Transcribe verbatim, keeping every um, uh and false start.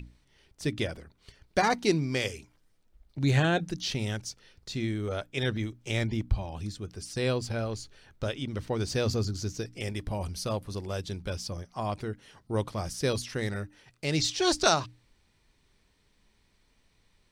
together. Back in May, we had the chance to uh, interview Andy Paul. He's with the Sales House, but even before the Sales House existed, Andy Paul himself was a legend, best-selling author, world-class sales trainer, and he's just a